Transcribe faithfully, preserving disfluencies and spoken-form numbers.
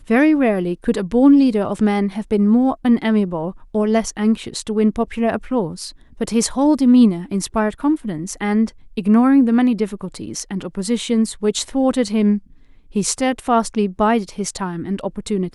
Very rarely could a born leader of men have been more unamiable or less anxious to win popular applause, but his whole demeanour inspired confidence and, ignoring the many difficulties and oppositions which thwarted him, he steadfastly bided his time and opportunity.